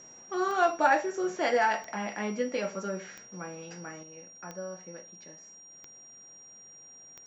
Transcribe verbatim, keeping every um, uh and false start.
oh but I feel so sad that I I I didn't take a photo with my my other favourite teachers